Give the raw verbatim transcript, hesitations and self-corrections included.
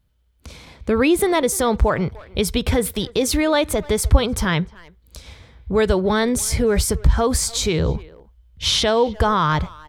The reason that is so important is because the Israelites at this point in time were the ones who are supposed to show God